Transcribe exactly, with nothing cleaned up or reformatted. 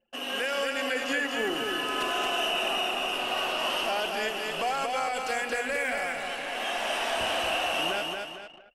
Leo nimejibu ati baba ataendelea